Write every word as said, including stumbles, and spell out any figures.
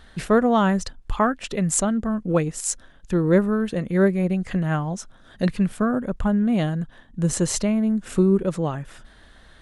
He fertilized parched and sunburnt wastes through rivers and irrigating canals, and conferred upon man the sustaining food of life.